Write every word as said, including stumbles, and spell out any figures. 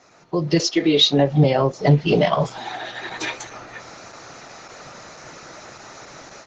distribution of males and females.